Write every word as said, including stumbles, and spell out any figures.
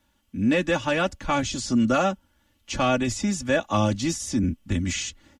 ne de hayat karşısında çaresiz ve acizsin demiş